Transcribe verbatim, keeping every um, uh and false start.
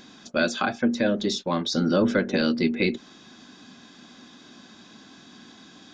whereas high fertility swamps and low fertility peat